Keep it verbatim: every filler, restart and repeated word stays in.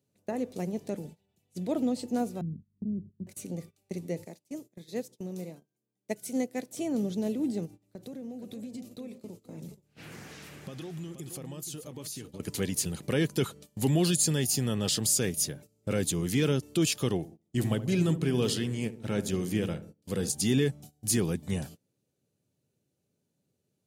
портале Планета точка ру. Сбор носит название тактильных три дэ картин «Ржевский мемориал». Тактильная картина нужна людям, которые могут увидеть только руками. Подробную информацию обо всех благотворительных проектах вы можете найти на нашем сайте радиовера точка ру и в мобильном приложении «Радио Вера» в разделе «Дело дня».